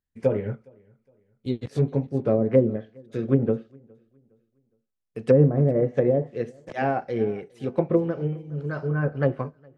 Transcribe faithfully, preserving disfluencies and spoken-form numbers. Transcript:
escritorio, ¿no? Y es un computador gamer, es Windows. Entonces, imagínate, estaría, estaría, eh, si yo compro una, un, una, una- un iPhone,